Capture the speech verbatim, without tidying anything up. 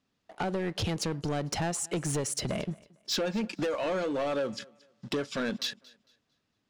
other cancer blood tests exist today? So I think there are a lot of different